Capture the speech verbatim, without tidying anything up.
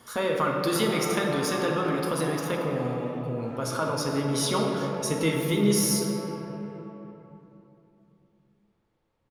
très, enfin, le deuxième extrait de cet album et le troisième extrait qu'on qu'on passera dans cette émission, c'était Venice